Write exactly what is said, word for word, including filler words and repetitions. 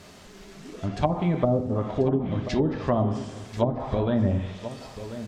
I'm talking about a recording of George Crumb's Vox Balene.